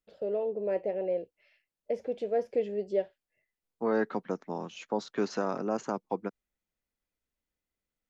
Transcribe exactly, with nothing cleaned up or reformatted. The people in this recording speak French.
notre langue maternelle. Est-ce que tu vois ce que je veux dire? Ouais, complètement. Je pense que ça, là, c'est un problème.